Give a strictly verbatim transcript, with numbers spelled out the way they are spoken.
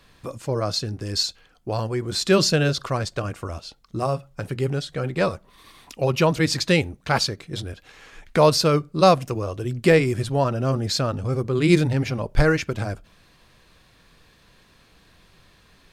for us in this. While we were still sinners, Christ died for us. Love and forgiveness going together. Or John three sixteen, classic, isn't it? God so loved the world that he gave his one and only Son. Whoever believes in him shall not perish but have